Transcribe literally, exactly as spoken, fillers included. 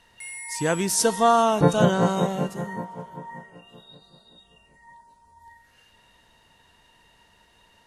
si avesse fatta nata